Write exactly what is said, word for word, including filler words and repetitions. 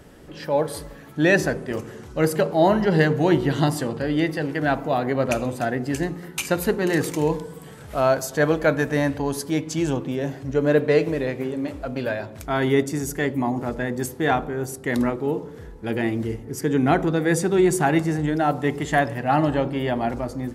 Shots ले सकते हो। और इसका ऑन जो है वो यहाँ से होता है। ये चल के मैं आपको आगे बताता हूँ सारी चीज़ें। सबसे पहले इसको स्टेबल कर देते हैं। तो उसकी एक चीज़ होती है जो मेरे बैग में रह गई है, मैं अभी लाया। आ, ये चीज़ इसका एक माउंट आता है जिस पे आप इस कैमरा को लगाएंगे। इसका जो नट होता है, वैसे तो ये सारी चीज़ें जो है ना आप देख के शायद हैरान हो जाओ कि ये हमारे पास नहीं,